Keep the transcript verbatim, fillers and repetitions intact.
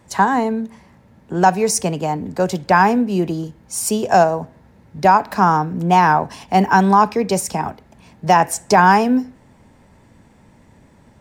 time. Love your skin again. Go to dime beauty co dot com now and unlock your discount. That's Dime